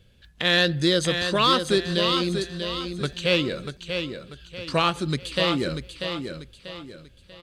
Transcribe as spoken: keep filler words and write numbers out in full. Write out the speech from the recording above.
And there's a and prophet there's a named, prophet named Micaiah. Micaiah. Micaiah. Prophet Micaiah. Prophet Micaiah.